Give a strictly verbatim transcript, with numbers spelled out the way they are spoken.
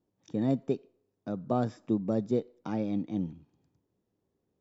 can I take a bus to Budget I N N